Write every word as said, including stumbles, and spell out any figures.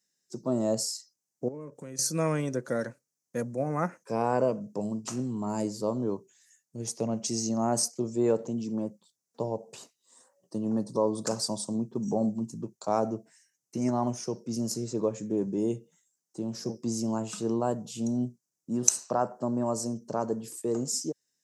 Tu conhece? Pô, conheço não ainda, cara. É bom lá? Cara, bom demais, ó, meu. O restaurantezinho lá, se tu vê, o atendimento top. O atendimento lá, os garçons são muito bons, muito educados. Tem lá um choppzinho, não sei se você gosta de beber. Tem um choppzinho lá geladinho. E os pratos também, umas entradas diferenciadas.